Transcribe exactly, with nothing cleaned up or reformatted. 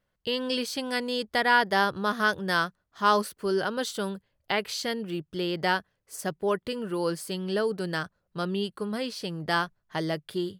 ꯏꯪ ꯂꯤꯁꯤꯡ ꯑꯅꯤ ꯇꯔꯥꯗ ꯃꯍꯥꯛꯅ ꯍꯥꯎꯁꯐꯨꯜ ꯑꯃꯁꯨꯡ ꯑꯦꯛꯁꯟ ꯔꯤꯄ꯭ꯂꯦꯗ ꯁꯄꯣꯔꯇꯤꯡ ꯔꯣꯜꯁꯤꯡ ꯂꯧꯗꯨꯅ ꯃꯃꯤ ꯀꯨꯝꯍꯩꯁꯤꯡꯗ ꯍꯜꯂꯛꯈꯤ꯫